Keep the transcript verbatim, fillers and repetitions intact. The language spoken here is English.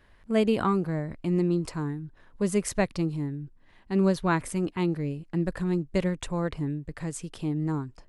Lady Ongar, in the meantime, was expecting him, and was waxing angry and becoming bitter toward him because he came not.